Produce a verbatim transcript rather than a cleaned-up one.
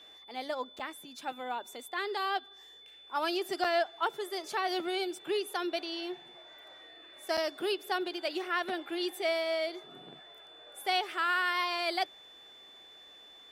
and a little gas each other up. So stand up. I want you to go opposite side of the rooms, greet somebody. So greet somebody that you haven't greeted. Say hi. Let